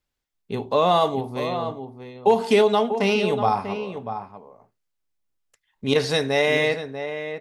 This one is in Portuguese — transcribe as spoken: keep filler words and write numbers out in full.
Eu amo Eu ver. amo ver. Porque eu não Porque eu tenho não barba. tenho barba. Minha Minha genética.